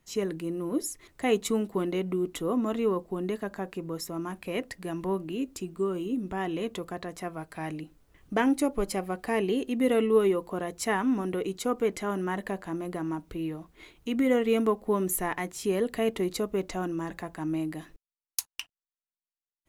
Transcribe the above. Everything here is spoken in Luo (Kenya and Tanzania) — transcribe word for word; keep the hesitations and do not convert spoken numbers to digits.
achiel gi nus ka ichung' kuonde duto moriwo kuonde kaka Kiboswa Market, Gambogi, Tigoi, Mbale to kata Chavakali. Bang' chopo Chavakali, ibiro luwo yo koracham mondo ichop e taon mar Kakamega mapiyo. Ibiro riembo kuom saa achiel kae to ichop e taon mar Kakamega.